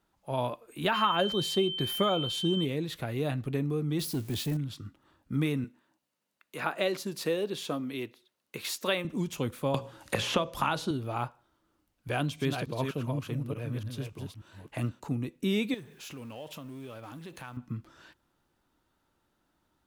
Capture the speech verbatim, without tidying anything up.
Og jeg har aldrig set det før eller siden i Alis karriere, han på den måde mistede besindelsen. Men jeg har altid taget det som et ekstremt udtryk for, at så presset var verdens bedste bokser nogensinde på det her tidspunkt. Han kunne ikke slå Norton ud i revanchekampen.